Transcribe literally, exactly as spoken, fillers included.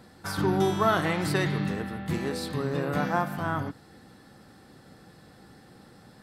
School ring said you'll never guess where I found